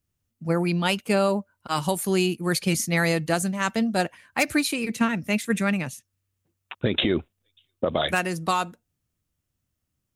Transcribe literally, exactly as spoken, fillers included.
where we might go. Uh, hopefully, worst case scenario doesn't happen. But I appreciate your time. Thanks for joining us. Thank you. Bye-bye. That is Bob